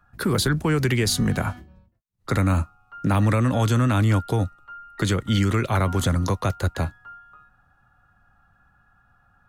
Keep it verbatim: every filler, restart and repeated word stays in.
그것을 보여드리겠습니다. 그러나 나무라는 어조는 아니었고 그저 이유를 알아보자는 것 같았다.